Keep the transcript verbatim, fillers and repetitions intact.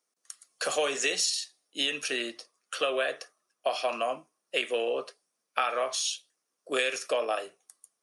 Cyhoeddus, un pryd, clywed, ohonom, ei fod, aros, gwyrdd golau.